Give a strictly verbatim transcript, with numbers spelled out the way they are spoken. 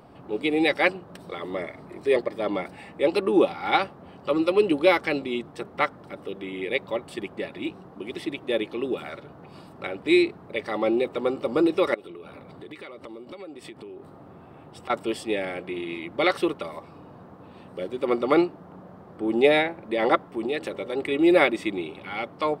Mungkin ini akan lama. Itu yang pertama. Yang kedua, teman-teman juga akan dicetak atau direkod sidik jari. Begitu sidik jari keluar, nanti rekamannya teman-teman itu akan keluar. Jadi kalau teman-teman di situ statusnya di Balak Surto, berarti teman-teman punya dianggap punya catatan kriminal di sini atau